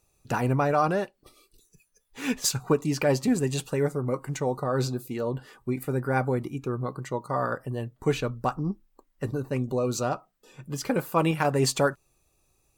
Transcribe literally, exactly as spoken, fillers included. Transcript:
dynamite on it. So what these guys do is they just play with remote control cars in the field, wait for the graboid to eat the remote control car, and then push a button and the thing blows up. And it's kind of funny how they start